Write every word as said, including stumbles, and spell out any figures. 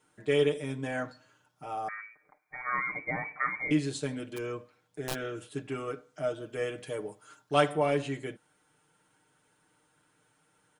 data in there. Uh, the easiest thing to do is to do it as a data table. Likewise, you could